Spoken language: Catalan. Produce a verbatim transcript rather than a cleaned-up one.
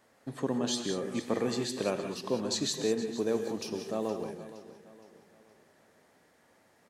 Informació i per registrar-vos com a assistent podeu consultar la web.